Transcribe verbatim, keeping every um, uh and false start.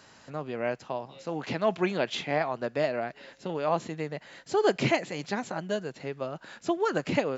cannot be very tall, so we cannot bring a chair on the bed, right? So we all sitting there. So the cats is just under the table. So what the cat will